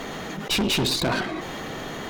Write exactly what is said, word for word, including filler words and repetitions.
Chichester.